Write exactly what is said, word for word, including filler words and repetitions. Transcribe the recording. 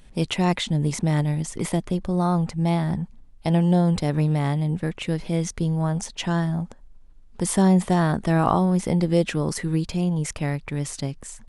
The attraction of these manners is that they belong to man, and are known to every man in virtue of his being once a child. Besides that, there are always individuals who retain these characteristics,